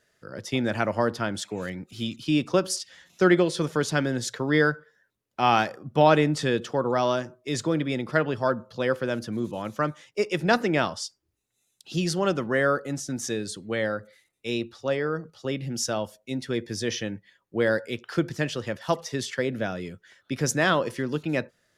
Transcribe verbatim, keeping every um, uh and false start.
a team that had a hard time scoring. He he eclipsed thirty goals for the first time in his career. Uh, bought into Tortorella, is going to be an incredibly hard player for them to move on from. If nothing else, he's one of the rare instances where a player played himself into a position where it could potentially have helped his trade value. Because now, if you're looking at